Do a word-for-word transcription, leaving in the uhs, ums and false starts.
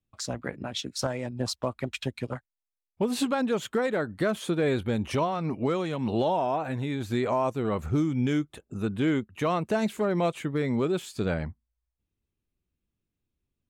books I've written, I should say, and this book in particular. Well, this has been just great. Our guest today has been John William Law, and he's the author of Who Nuked the Duke. John, thanks very much for being with us today.